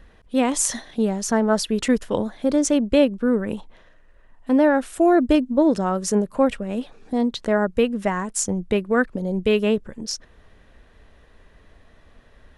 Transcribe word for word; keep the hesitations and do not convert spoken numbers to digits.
Yes, yes, I must be truthful. It is a big brewery. And there are four big bulldogs in the courtway, and there are big vats and big workmen in big aprons.